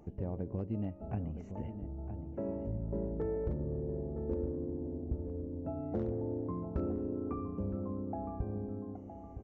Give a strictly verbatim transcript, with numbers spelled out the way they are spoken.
Te ove godine, a niste.